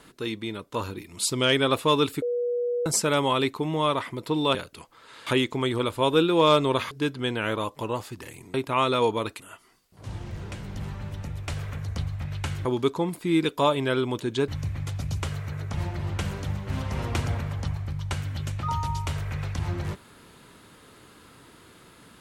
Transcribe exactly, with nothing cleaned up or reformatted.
طيبين الطاهرين. مستمعينا الأفاضل في السلام عليكم ورحمة الله وبركاته. حيكم أيها الأفاضل ونرحب من عراق الرافدين. الله تعالى وبركاته. مرحبا بكم في لقائنا المتجدد